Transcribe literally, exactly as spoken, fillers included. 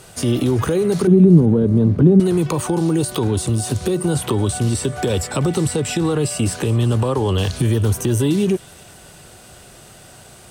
и Украина провели новый обмен пленными по формуле сто восемьдесят пять на сто восемьдесят пять. Об этом сообщила российская Минобороны. В ведомстве заявили,